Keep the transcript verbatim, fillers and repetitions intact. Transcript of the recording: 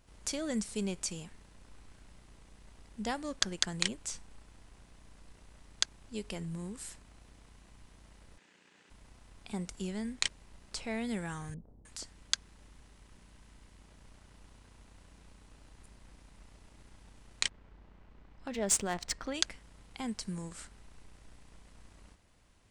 till infinity. Double click on it. You can move and even turn around. Or just left click and move.